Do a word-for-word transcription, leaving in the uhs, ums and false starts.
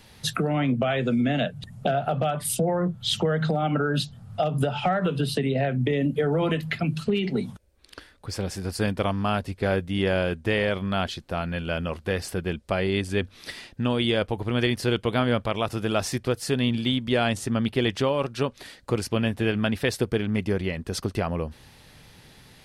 It's growing by the minute. Uh, about four square kilometers of the heart of the city have been eroded completely. Questa è la situazione drammatica di uh, Derna, città nel nord-est del paese. Noi uh, poco prima dell'inizio del programma abbiamo parlato della situazione in Libia insieme a Michele Giorgio, corrispondente del Manifesto per il Medio Oriente. Ascoltiamolo.